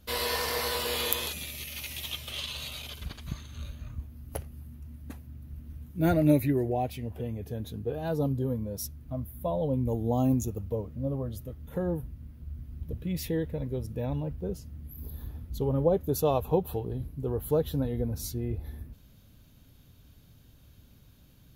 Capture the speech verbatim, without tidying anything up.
Now, I don't know if you were watching or paying attention, but as I'm doing this, I'm following the lines of the boat. In other words, the curve, the piece here kind of goes down like this. So when I wipe this off, hopefully, the reflection that you're going to see